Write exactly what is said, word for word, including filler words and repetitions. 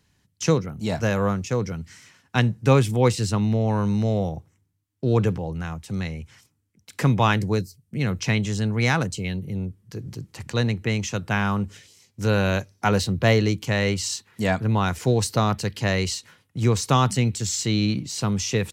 children, yeah. their own children. And those voices are more and more audible now to me, combined with, you know, changes in reality and in, in the, the, the clinic being shut down, the Alison Bailey case, yeah. the Maya Forstater case. You're starting to see some shifts